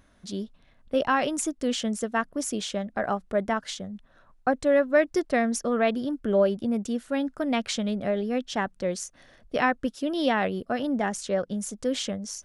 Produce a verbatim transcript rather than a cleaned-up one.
G. They are institutions of acquisition or of production, or to revert to terms already employed in a different connection in earlier chapters, they are pecuniary or industrial institutions.